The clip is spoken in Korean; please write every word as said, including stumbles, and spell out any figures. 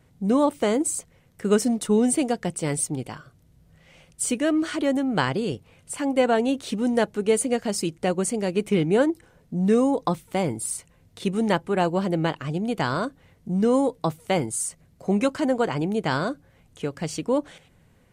No offense, 그것은 좋은 생각 같지 않습니다. 지금 하려는 말이 상대방이 기분 나쁘게 생각할 수 있다고 생각이 들면 no offense, 기분 나쁘라고 하는 말 아닙니다. No offense, 공격하는 것 아닙니다. 기억하시고